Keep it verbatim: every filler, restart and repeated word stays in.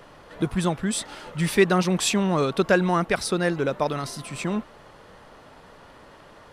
De plus en plus, du fait d'injonctions euh, totalement impersonnelles de la part de l'institution.